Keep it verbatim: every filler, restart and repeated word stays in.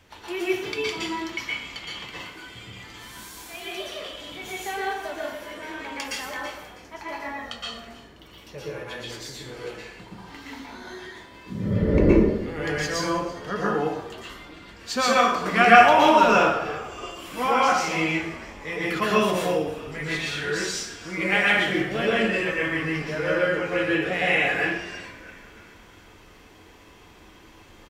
So, we got, got all the frosting in colorful mixtures. We actually blended everything together to put it in a pan.